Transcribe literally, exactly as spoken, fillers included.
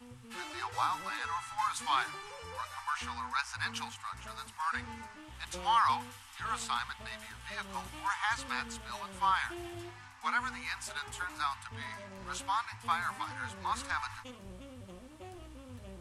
Could be a wildland or forest fire, or a commercial or residential structure that's burning. And tomorrow, your assignment may be a vehicle or hazmat spill and fire. Whatever the incident turns out to be, responding firefighters must have a...